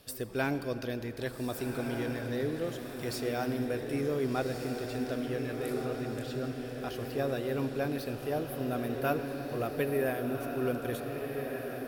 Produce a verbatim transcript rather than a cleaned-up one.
Este plan con treinta y tres coma cinco millones de euros que se han invertido y más de ciento ochenta millones de euros de inversión asociada, y era un plan esencial, fundamental, por la pérdida de músculo empresarial.